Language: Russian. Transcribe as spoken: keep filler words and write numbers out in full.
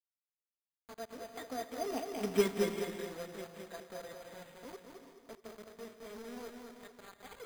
А вот такое племя, где ты